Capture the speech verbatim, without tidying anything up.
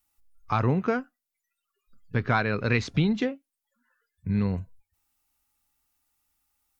aruncă? Pe care îl respinge? Nu.